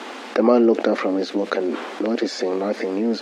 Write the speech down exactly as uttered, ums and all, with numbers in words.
The man looked up from his work and, noticing nothing